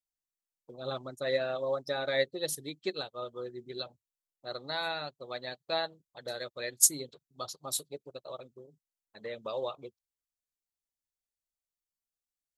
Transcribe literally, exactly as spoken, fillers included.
Pengalaman saya wawancara itu ya sedikit lah kalau boleh dibilang. Karena kebanyakan ada referensi untuk masuk-masuk gitu kata orang tuh. Ada yang bawa gitu.